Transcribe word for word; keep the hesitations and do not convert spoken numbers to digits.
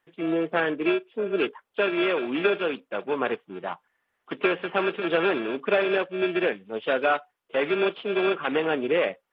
수 있는 사안들이 충분히 탁자 위에 올려져 있다고 말했습니다. 구테레스 사무총장은 우크라이나 국민들은 러시아가 대규모 침공을 감행한 이래